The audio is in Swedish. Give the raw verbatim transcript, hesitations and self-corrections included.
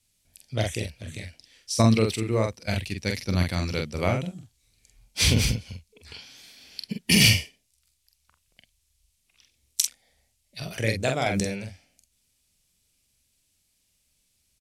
Verkligen, verkligen. Sandra, tror du att arkitekterna kan rädda världen? Ja, rädda världen.